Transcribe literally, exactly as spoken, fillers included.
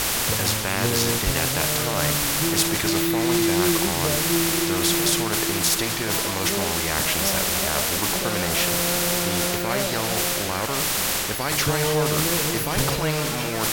as bad as it did at that time is because of falling back on those sort of instinctive emotional reactions that we have, the recrimination. The, if I yell louder, if I try harder, if I claim more